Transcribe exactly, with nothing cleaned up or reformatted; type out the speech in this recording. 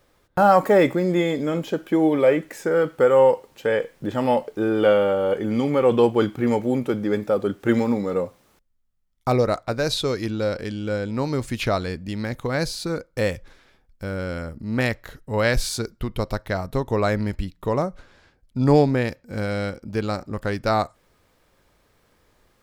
Ah, ok, quindi non c'è più la X, però c'è, diciamo, il, il numero dopo il primo punto è diventato il primo numero. Allora, adesso il, il, il nome ufficiale di macOS è eh, macOS tutto attaccato con la M piccola, nome eh, della località